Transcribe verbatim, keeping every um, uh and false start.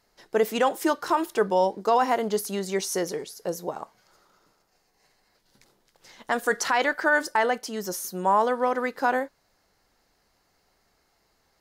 But if you don't feel comfortable, go ahead and just use your scissors as well. And for tighter curves, I like to use a smaller rotary cutter.